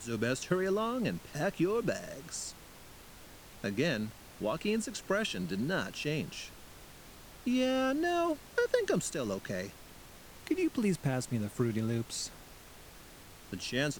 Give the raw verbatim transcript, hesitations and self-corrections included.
So best hurry along and pack your bags. Again, Joaquin's expression did not change. Yeah, no, I think I'm still okay. Could you please pass me the Fruity Loops? The chance